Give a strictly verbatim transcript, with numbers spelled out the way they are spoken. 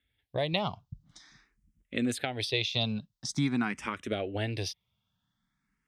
right now. In this conversation, Steve and I talked about when to